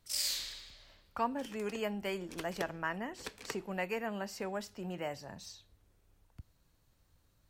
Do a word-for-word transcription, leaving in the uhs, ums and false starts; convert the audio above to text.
Com es riurien d'ell les germanes, si conegueren les seues timideses!